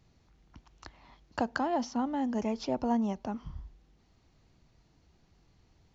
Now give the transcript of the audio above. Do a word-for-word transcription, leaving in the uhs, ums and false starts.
какая самая горячая планета